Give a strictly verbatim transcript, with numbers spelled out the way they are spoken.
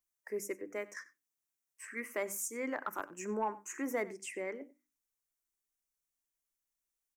que c'est peut-être plus facile, enfin du moins plus habituel